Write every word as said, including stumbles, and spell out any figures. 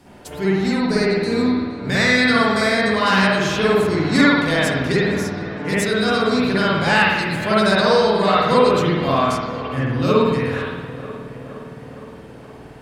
For you, baby dude, man oh man do I have a show for you, cats and kittens. It's another week and I'm back in front of that old rock roller jukebox and loaded.